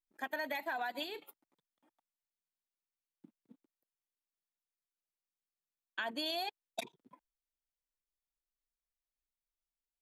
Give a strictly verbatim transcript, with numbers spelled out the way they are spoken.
খাতাটা দেখাও আদিপ, আদিপ